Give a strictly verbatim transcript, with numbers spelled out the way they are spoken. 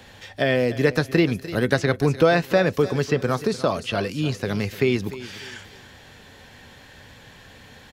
Eh, diretta streaming radio classica punto effe emme, poi come sempre i nostri social Instagram e Facebook.